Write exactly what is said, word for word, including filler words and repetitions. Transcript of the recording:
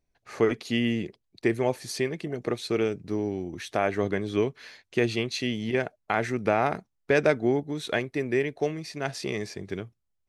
foi que teve uma oficina que minha professora do estágio organizou, que a gente ia ajudar pedagogos a entenderem como ensinar ciência, entendeu?